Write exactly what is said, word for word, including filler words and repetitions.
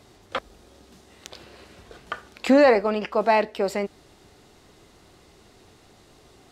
Chiudere con il coperchio senza